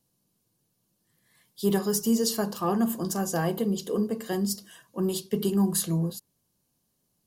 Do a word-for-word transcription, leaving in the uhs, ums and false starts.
Jedoch ist dieses Vertrauen auf unserer Seite nicht unbegrenzt und nicht bedingungslos.